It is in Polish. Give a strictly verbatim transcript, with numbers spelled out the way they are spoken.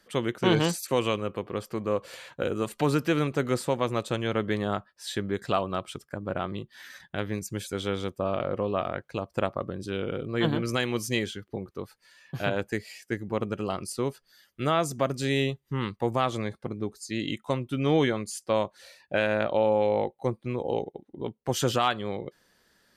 Człowiek, który mhm. jest stworzony po prostu do, do w pozytywnym tego słowa znaczeniu robienia z siebie klauna przed kamerami, a więc myślę, że, że ta rola Claptrapa będzie no, jednym mhm. z najmocniejszych punktów e, tych, tych Borderlandsów. No a z bardziej hmm, poważnych produkcji i kontynuując to e, o, kontynu- o, o poszerzaniu